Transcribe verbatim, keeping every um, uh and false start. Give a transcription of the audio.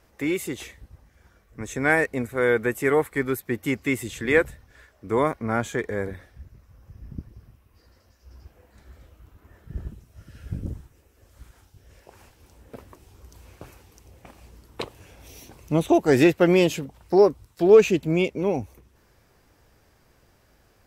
тысяч, начиная инфо, датировка идут с пяти тысяч лет до нашей эры. Ну сколько? Здесь поменьше площадь, ну,